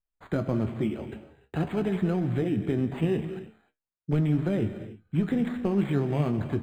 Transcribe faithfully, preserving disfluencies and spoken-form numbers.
Step on the field. That's why there's no vape in tin. When you vape, you can expose your lungs to